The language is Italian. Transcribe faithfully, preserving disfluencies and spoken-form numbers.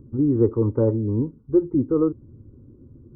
Lise Contarini del titolo